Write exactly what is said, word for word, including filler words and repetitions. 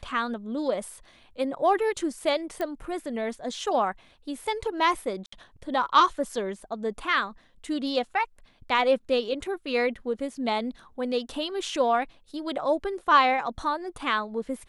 town of Lewis. In order to send some prisoners ashore, he sent a message to the officers of the town to the effect that if they interfered with his men when they came ashore, he would open fire upon the town with his